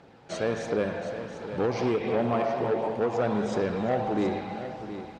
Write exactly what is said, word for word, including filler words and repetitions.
Sestre, Božije pozajmice mogli